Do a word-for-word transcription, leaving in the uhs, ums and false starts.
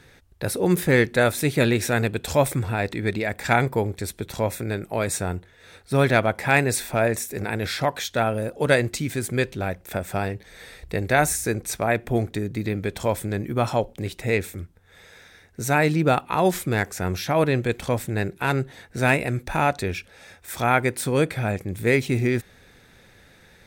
Das Umfeld darf sicherlich seine Betroffenheit über die Erkrankung des Betroffenen äußern, sollte aber keinesfalls in eine Schockstarre oder in tiefes Mitleid verfallen, denn das sind zwei Punkte, die dem Betroffenen überhaupt nicht helfen. Sei lieber aufmerksam, schau den Betroffenen an, sei empathisch, frage zurückhaltend, welche Hilfe